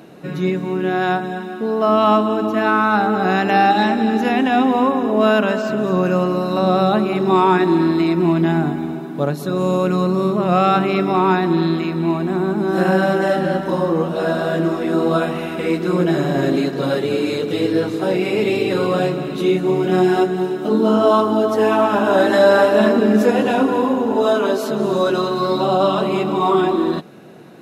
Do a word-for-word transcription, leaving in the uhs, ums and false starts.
هنا الله تعالى أنزله ورسول الله معلمنا ورسول الله معلمنا هذا القرآن يوحدنا لطريق الخير يوجهنا الله تعالى أنزله ورسول الله معلمنا